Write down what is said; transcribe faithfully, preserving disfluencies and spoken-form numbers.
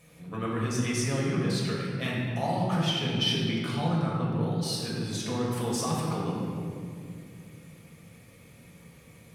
Remember his A C L U history. And all Christians should be calling on liberals at the historic philosophical level